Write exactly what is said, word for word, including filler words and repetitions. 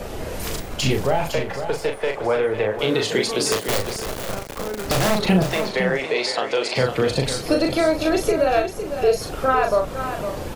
geographic specific, whether they're industry specific. So those kind of things vary based on those characteristics. But the characteristic that I describe are